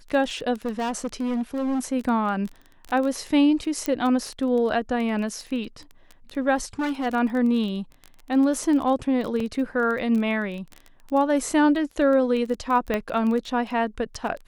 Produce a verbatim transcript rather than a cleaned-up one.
gush of vivacity and fluency gone, I was fain to sit on a stool at Diana's feet, to rest my head on her knee, and listen alternately to her and Mary, while they sounded thoroughly the topic on which I had but touched.